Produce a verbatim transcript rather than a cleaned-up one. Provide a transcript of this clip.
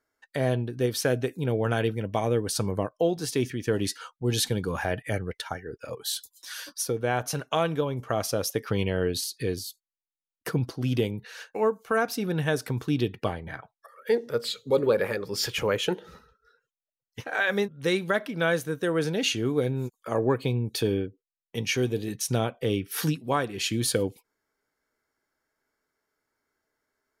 And they've said that, you know, we're not even going to bother with some of our oldest A three thirties. We're just going to go ahead and retire those. So that's an ongoing process that Korean Air is, is completing, or perhaps even has completed by now. Right. That's one way to handle the situation. I mean, they recognize that there was an issue and are working to ensure that it's not a fleet-wide issue. So